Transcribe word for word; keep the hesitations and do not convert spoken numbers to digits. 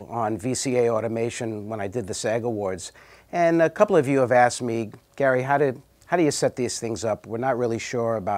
on V C A automation when I did the SAG Awards. And a couple of you have asked me, Gary, how did, how do you set these things up? We're not really sure about